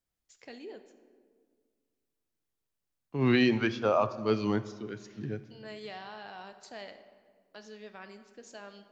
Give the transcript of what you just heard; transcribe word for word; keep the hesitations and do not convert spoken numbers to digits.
Eskaliert? Ui, in welcher Art und Weise meinst du eskaliert? Na ja, er hat sei also wir waren insgesamt